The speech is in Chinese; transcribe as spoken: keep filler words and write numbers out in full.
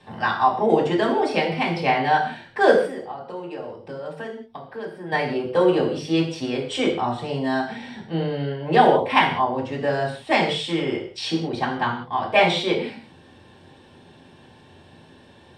啦啊。不过我觉得目前看起来呢，各自啊都有得分啊，各自呢也都有一些节制啊，所以呢，嗯，要我看啊，我觉得算是旗鼓相当啊，但是。